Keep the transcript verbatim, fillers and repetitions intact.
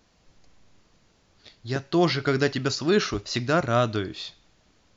Я тоже когда тебя слышу всегда радуюсь